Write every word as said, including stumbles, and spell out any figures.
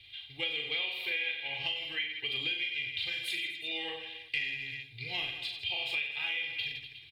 whether well-fed or hungry, whether living in plenty or in want. Paul's like, I am con-